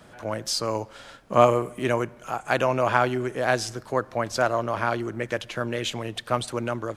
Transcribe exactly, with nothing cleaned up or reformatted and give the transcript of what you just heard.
point. So, uh, you know, it, I don't know how you, as the court points out, I don't know how you would make that determination when it comes to a number of